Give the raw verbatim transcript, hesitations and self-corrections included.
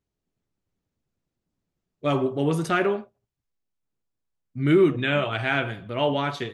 Well, what was the title? Mood? No, I haven't, but I'll watch it.